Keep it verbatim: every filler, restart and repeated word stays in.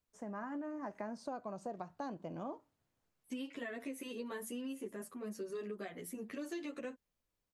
semanas alcanzo a conocer bastante, ¿no? Sí, claro que sí, y más si visitas como esos dos lugares. Incluso yo creo